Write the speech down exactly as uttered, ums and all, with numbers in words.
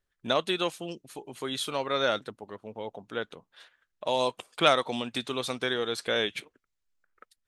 Naughty Dog fue, un- fue- fue- hizo una obra de arte porque fue un juego completo. O, claro, como en títulos anteriores que ha hecho.